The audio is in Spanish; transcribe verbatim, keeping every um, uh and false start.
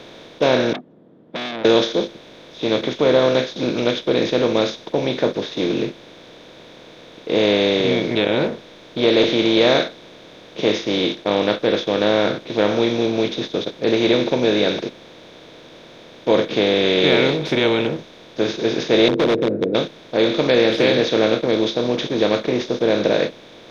tan miedoso, sino que fuera una, una experiencia lo más cómica posible. Eh, ¿Ya? Y elegiría que si a una persona que fuera muy, muy, muy chistosa, elegiría un comediante. Porque... Claro, sería bueno. Entonces sería interesante, ¿no? Hay un comediante sí. venezolano que me gusta mucho que se llama Christopher Andrade.